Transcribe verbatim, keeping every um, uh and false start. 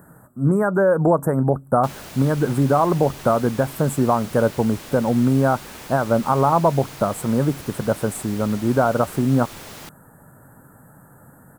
Med Boateng borta, med Vidal borta, det defensiva ankaret på mitten, och med även Alaba borta som är viktig för defensiven, och det är där Rafinha